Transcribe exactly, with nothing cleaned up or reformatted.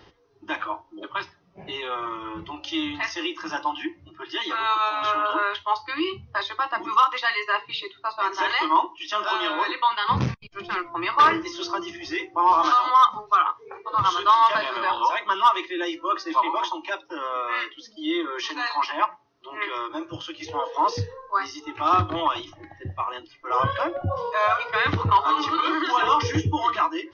D'accord, bon, presque. Et euh, donc, qui est une presque. série très attendue, on peut le dire, il y a beaucoup de promotions autour. Euh, je pense que oui. Enfin, je sais pas, t'as oui. pu voir déjà les affiches et tout ça sur Internet. Exactement, tu tiens le premier euh, rôle. Les bandes annonces, je tiens le premier rôle. Et ce sera diffusé pendant Ramadan. Pendant, voilà, pendant Ramadan, pas de l'heure. C'est vrai que maintenant, avec les livebox et les freebox, on capte euh, mmh. tout ce qui est euh, chaîne ouais. étrangère. Donc, mmh. euh, même pour ceux qui sont en France, ouais. n'hésitez pas. Bon, euh, il faut peut-être parler un petit peu l'arabe quand même. Euh, oui, quand même, faut qu'en un petit peu. Ou alors juste pour regarder.